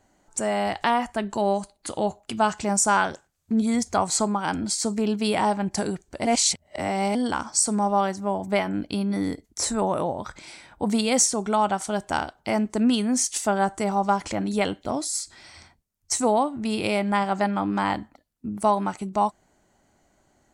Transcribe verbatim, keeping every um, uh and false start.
äta gott och verkligen så här njuta av sommaren, så vill vi även ta upp Ella som har varit vår vän i nu två år. Och vi är så glada för detta, inte minst för att det har verkligen hjälpt oss. Två, vi är nära vänner med varumärket bak.